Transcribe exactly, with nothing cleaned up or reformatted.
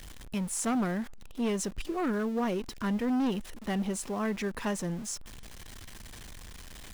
In summer, he is a purer white underneath than his larger cousins.